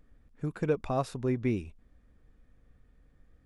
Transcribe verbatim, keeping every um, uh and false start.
Who could it possibly be?